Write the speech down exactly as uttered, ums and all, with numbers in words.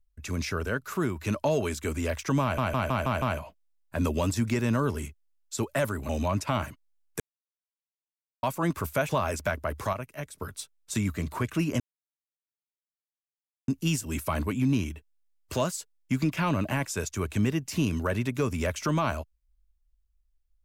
to ensure their crew can always go the extra mile. And the ones who get in early so everyone home on time. Offering professional eyes backed by product experts so you can quickly and easily find what you need. Plus, you can count on access to a committed team ready to go the extra mile